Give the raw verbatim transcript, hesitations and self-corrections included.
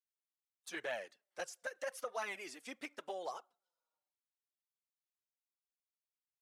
Too bad. That's that, that's the way it is. If you pick the ball up,